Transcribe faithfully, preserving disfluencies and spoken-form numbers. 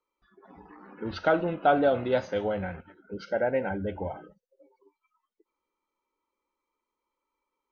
Euskaldun talde handia zegoenan, euskararen aldekoa.